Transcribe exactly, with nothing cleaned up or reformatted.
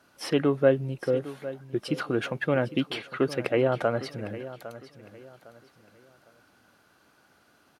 Tselovalnikov, le titre de champion olympique, clôt sa carrière internationale.